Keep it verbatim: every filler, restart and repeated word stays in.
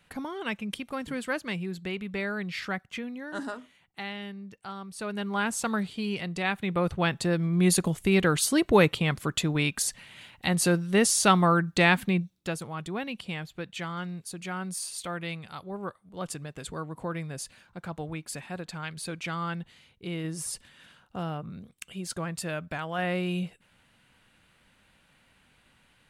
Come on, I can keep going through his resume. He was Baby Bear in Shrek Junior Uh-huh. And um, so, and then last summer, he and Daphne both went to musical theater sleepaway camp for two weeks. And so this summer, Daphne doesn't want to do any camps, but John, so John's starting, uh, we're, let's admit this, we're recording this a couple weeks ahead of time. So John is, um, he's going to ballet.